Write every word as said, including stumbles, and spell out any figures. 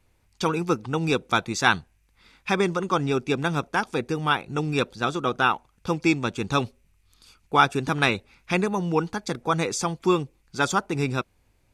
Trong lĩnh vực nông nghiệp và thủy sản, hai bên vẫn còn nhiều tiềm năng hợp tác về thương mại, nông nghiệp, giáo dục đào tạo, thông tin và truyền thông. Qua chuyến thăm này, hai nước mong muốn thắt chặt quan hệ song phương, rà soát tình hình hợp